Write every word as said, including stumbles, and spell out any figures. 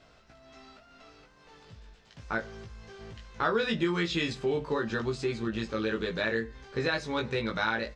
I I really do wish his full court dribble sticks were just a little bit better, because that's one thing about it.